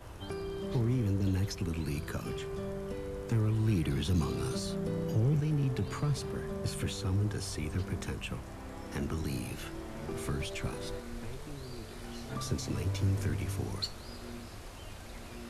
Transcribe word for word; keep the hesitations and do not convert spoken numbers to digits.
or even the next Little League coach. There are leaders among us. All they need to prosper is for someone to see their potential and believe. First Trust. Since nineteen thirty-four.